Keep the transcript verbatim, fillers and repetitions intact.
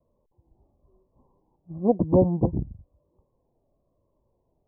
звук бомбы.